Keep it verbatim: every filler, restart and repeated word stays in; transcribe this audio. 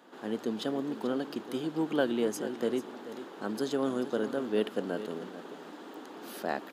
आणि तुमच्यामधून कोणाला कितीही भूक लागली असेल तरी आमचं जेवण होईपर्यंत वेट करणार तुम्ही. फॅक्ट.